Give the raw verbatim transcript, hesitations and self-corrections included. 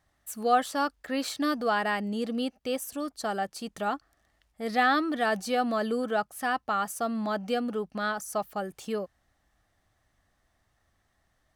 वर्ष कृष्णद्वारा निर्मित तेस्रो चलचित्र राम राज्यमलू रक्षा पासम् मध्यम रूपमा सफल थियो।